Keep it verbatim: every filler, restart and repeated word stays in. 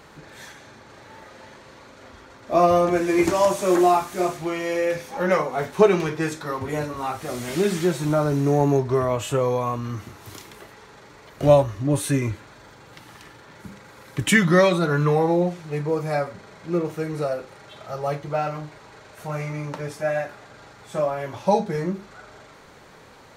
Um, and then he's also locked up with, or no, I put him with this girl, but he hasn't locked up with her. This is just another normal girl, so, um, well, we'll see. The two girls that are normal, they both have little things that I liked about them. Flaming, this, that. So I am hoping